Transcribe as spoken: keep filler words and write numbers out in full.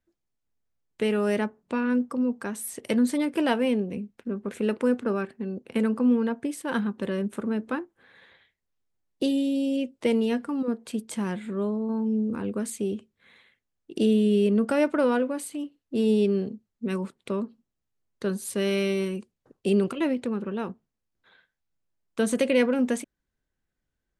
pero era pan como casi, era un señor que la vende, pero por fin lo pude probar. en- Era como una pizza, ajá, pero en forma de pan. Y tenía como chicharrón, algo así. Y nunca había probado algo así y n- me gustó. Entonces, y nunca lo he visto en otro lado. Entonces te quería preguntar si